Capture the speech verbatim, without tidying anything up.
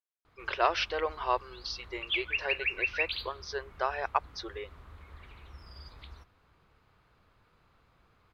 In Klarstellung haben sie den gegenteiligen Effekt und sind daher abzulehnen.